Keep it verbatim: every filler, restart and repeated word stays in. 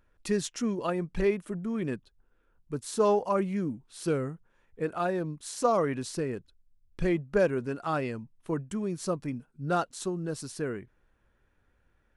'Tis true I am paid for doing it, but so are you, sir, and I am sorry to say it, paid better than I am for doing something not so necessary.